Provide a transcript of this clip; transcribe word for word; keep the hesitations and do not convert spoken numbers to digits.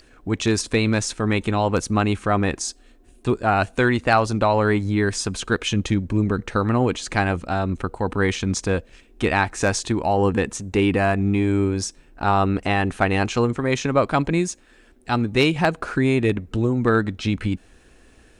which is famous for making all of its money from its uh, thirty thousand dollars a year subscription to Bloomberg Terminal, which is kind of um, for corporations to get access to all of its data, news, um, and financial information about companies. Um, they have created Bloomberg G P T.